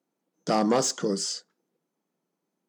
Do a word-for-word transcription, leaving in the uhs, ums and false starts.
Damaskus